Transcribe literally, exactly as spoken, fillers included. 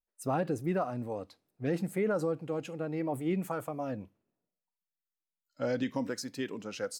Zweites, wieder ein Wort. Welchen Fehler sollten deutsche Unternehmen auf jeden Fall vermeiden? Äh, die Komplexität unterschätzen.